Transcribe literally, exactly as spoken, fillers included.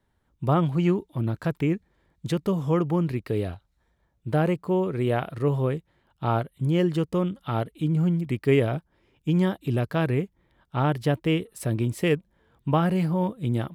ᱵᱟᱝ ᱦᱩᱭᱩᱜ, ᱚᱱᱟ ᱠᱷᱟᱹᱛᱤᱨ ᱡᱚᱛᱚ ᱦᱚᱲ ᱵᱚᱱ ᱨᱤᱠᱟᱹᱭᱟ ᱫᱟᱨᱮ ᱠᱚ ᱨᱮᱭᱟᱜ ᱨᱚᱦᱚᱭ ᱟᱨ ᱧᱮᱞ ᱡᱚᱛᱚᱱ ᱟᱨ ᱤᱧᱦᱚᱧ ᱨᱤᱠᱟᱹᱭᱟ ᱤᱧᱟᱹᱜ ᱮᱞᱟᱠᱟᱨᱮ ᱟᱨ ᱡᱟᱛᱮ ᱥᱟᱺᱜᱤᱧ ᱥᱮᱫ ᱵᱟᱝ ᱨᱮᱦᱚᱸ ᱤᱧᱟᱹᱜ